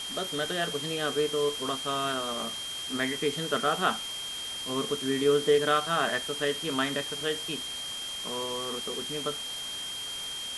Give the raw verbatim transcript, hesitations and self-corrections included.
बस मैं तो यार कुछ नहीं, यहाँ पे तो थोड़ा सा मेडिटेशन कर रहा था और कुछ वीडियोस देख रहा था एक्सरसाइज की, माइंड एक्सरसाइज की, और तो कुछ नहीं, बस